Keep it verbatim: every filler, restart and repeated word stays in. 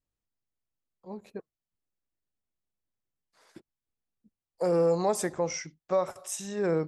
Ok. Euh, moi, c'est quand je suis parti euh,